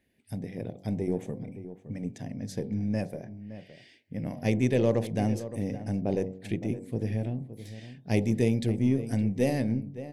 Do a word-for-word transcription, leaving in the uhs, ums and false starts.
And they had, and they offered me many times. I said, never. Never. You know, I did a lot of dance uh, and ballet critique for the Herald. I did the interview, and then